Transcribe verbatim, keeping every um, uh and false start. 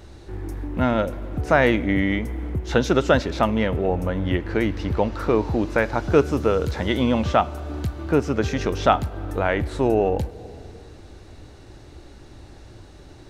那在于程式的撰写上面，我们也可以提供客户在他各自的产业应用上、各自的需求上来做